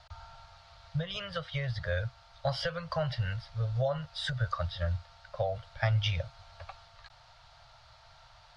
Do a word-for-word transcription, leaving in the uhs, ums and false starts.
Millions of years ago, our seven continents were one supercontinent called Pangaea.